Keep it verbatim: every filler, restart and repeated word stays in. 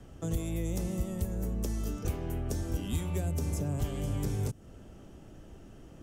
money in, you got the time.